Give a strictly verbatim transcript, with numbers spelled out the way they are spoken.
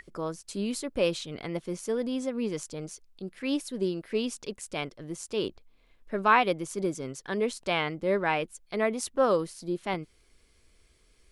obstacles to usurpation and the facilities of resistance increase with the increased extent of the state, provided the citizens understand their rights and are disposed to defend